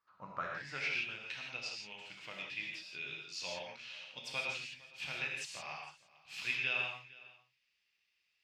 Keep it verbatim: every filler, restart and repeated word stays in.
Und bei dieser Stimme kann das nur für Qualität äh, sorgen. Und zwar das Lied Verletzbar. Frida